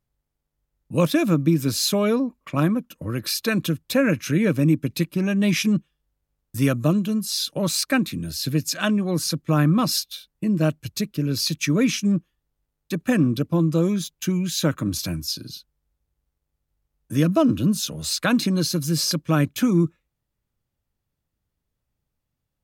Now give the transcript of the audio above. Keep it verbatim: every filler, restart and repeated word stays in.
Whatever be the soil, climate, or extent of territory of any particular nation, the abundance or scantiness of its annual supply must, in that particular situation, depend upon those two circumstances. The abundance or scantiness of this supply, too,